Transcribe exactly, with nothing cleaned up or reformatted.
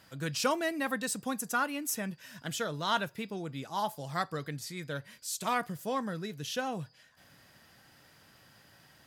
A good showman never disappoints its audience, and I'm sure a lot of people would be awful heartbroken to see their star performer leave the show.